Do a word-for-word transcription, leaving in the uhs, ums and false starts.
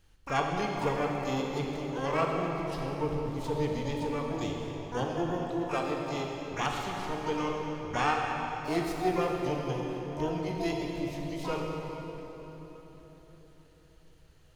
তাবলিগ জামাতকে একটি অরাজনৈতিক সংগঠন হিসেবে বিবেচনা করে বঙ্গবন্ধু তাদেরকে বার্ষিক সম্মেলন বা ইজতেমার জন্য টঙ্গীতে একটি সুবিশাল